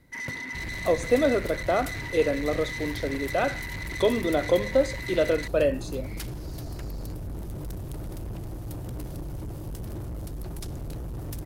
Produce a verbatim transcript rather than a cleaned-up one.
Els temes a tractar eren la responsabilitat, com donar comptes i la transparència.